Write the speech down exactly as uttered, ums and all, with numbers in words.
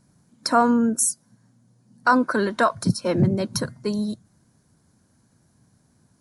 Tom's uncle adopted him and they took the